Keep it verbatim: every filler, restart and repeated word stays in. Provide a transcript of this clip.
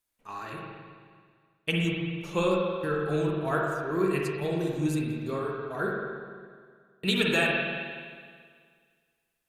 I, and you put your own art through it, and it's only using your art, and even then,